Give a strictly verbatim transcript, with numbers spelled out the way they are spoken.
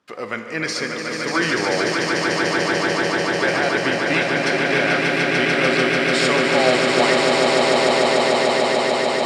of an innocent three-year-old that had to be beaten to death because of the so-called white